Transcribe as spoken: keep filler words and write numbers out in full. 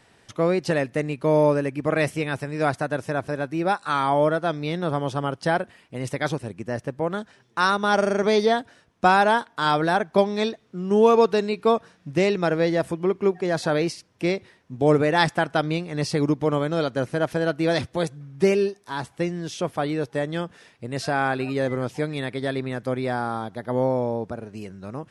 El técnico del equipo recién ascendido a esta tercera federativa. Ahora también nos vamos a marchar, en este caso cerquita de Estepona, a Marbella para hablar con el nuevo técnico del Marbella Fútbol Club, que ya sabéis que volverá a estar también en ese grupo noveno de la tercera federativa después del ascenso fallido este año en esa liguilla de promoción y en aquella eliminatoria que acabó perdiendo, ¿no?